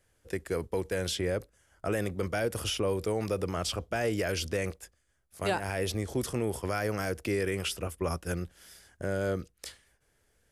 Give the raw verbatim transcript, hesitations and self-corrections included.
dat ik uh, potentie heb. Alleen ik ben buitengesloten omdat de maatschappij juist denkt van ja. Ja, hij is niet goed genoeg. Waaijong uitkering, strafblad. En uh,